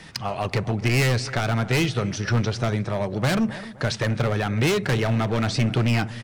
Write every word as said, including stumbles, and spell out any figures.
El que puc dir és que ara mateix Junts està dintre del govern, que estem treballant bé, que hi ha una bona sintonia